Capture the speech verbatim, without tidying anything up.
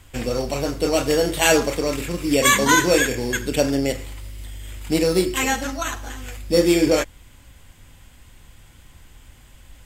Agora ho trovato di danzare, ho trovato di sortire, un po' di quello, con tutto il mio... Mi lo dico. Hai la trovata?